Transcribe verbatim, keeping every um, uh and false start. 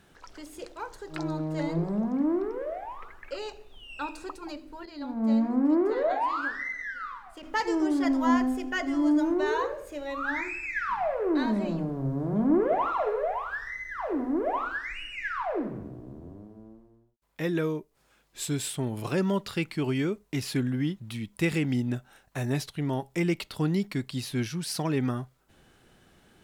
que c'est entre ton antenne et entre ton épaule et l'antenne que tu as un rayon. C'est pas de gauche à droite, c'est pas de haut en bas, c'est vraiment un rayon. Hello! Ce son vraiment très curieux est celui du thérémine, un instrument électronique qui se joue sans les mains.